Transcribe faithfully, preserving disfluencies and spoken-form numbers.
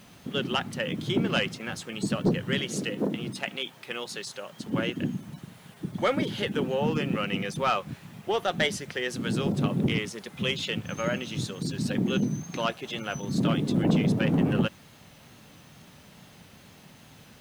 blood lactate accumulating, that's when you start to get really stiff and your technique can also start to waver. When we hit the wall in running as well, what that basically is a result of is a depletion of our energy sources, so blood glycogen levels starting to reduce both in the